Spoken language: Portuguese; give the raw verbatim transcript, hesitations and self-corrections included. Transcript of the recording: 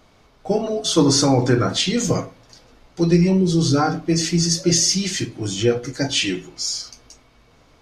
Como solução alternativa, poderíamos usar perfis específicos de aplicativos.